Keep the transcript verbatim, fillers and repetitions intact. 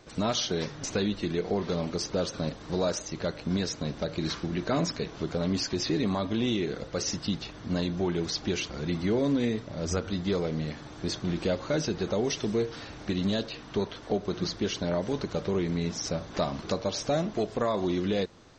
Наши представители органов государственной власти, как местной, так и республиканской, в экономической сфере могли посетить наиболее успешные регионы за пределами Республики Абхазия для того, чтобы перенять тот опыт успешной работы, который имеется там. Татарстан по праву является